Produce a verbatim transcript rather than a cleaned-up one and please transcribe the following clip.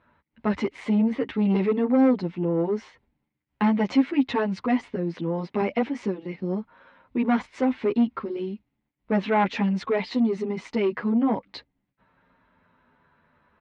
But it seems that we live in a world of laws, and that if we transgress those laws by ever so little, we must suffer equally, whether our transgression is a mistake or not.